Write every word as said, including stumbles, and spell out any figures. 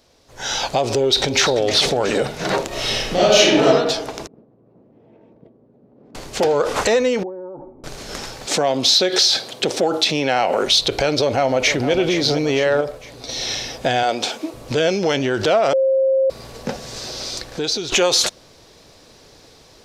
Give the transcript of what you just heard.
of those controls for you. Once you run it for anywhere from six to fourteen hours, depends on how much humidity is in the air. And then when you're done, this is just